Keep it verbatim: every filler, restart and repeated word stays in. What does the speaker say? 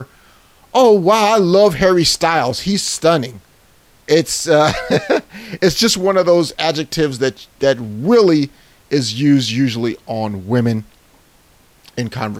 oh, wow, I love Harry Styles. He's stunning. It's uh, it's just one of those adjectives that that really is used usually on women in conversation.